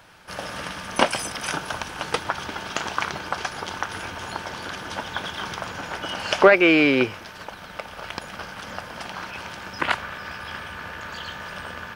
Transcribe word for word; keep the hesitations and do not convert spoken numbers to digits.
Scraggy.